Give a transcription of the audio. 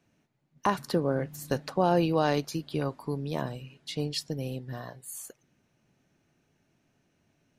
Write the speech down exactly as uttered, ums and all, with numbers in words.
Afterwards, the Twa-Yuai Jikyo Ku-Miyai changed the name as